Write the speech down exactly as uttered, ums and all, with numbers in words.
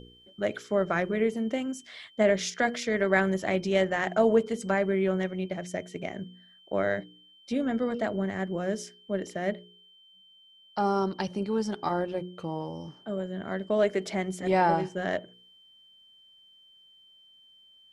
like for vibrators and things that are structured around this idea that, oh, with this vibrator, you'll never need to have sex again. Or do you remember what that one ad was? What it said? Um, I think it was an article. Oh, it was an article? Like the ten sex yeah. toys that...